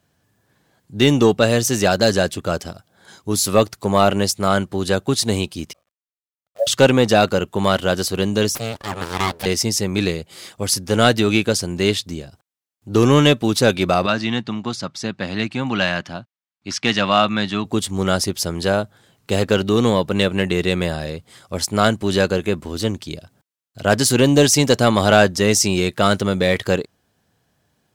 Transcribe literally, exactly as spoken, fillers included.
دن دوپہر سے زیادہ جا چکا تھا۔ اس وقت کمار نے اسنان پوجا کچھ نہیں کی تھی۔ لشکر میں جا کر کمار راجا سریندر سنگھ سے ملے اور سدھناتھ یوگی کا سندیش دیا۔ دونوں نے پوچھا کہ بابا جی نے تم کو سب سے پہلے کیوں بلایا تھا؟ اس کے جواب میں جو کچھ مناسب سمجھا کہہ کر دونوں اپنے اپنے ڈیرے میں آئے اور اسنان پوجا کر کے بھوجن کیا۔ راجا سریندر سنگھ تتھا مہاراج جے سنگھ ایکانت میں بیٹھ کر